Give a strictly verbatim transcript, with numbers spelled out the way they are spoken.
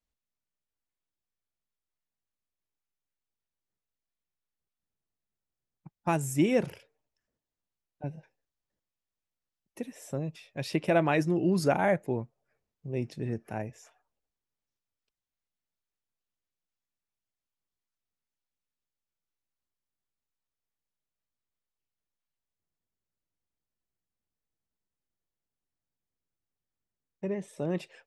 Fazer? Ah, interessante. Achei que era mais no usar, pô, leites vegetais. Interessante.